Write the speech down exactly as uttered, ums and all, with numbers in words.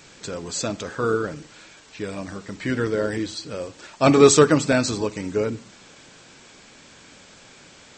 uh, was sent to her, and she had it on her computer there. He's, uh, under the circumstances, looking good.